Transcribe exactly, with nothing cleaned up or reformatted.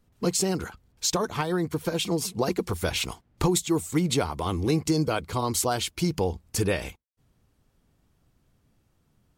Like Sandra. Start hiring professionals like a professional. Post your free job on linkedin dot com slash people today.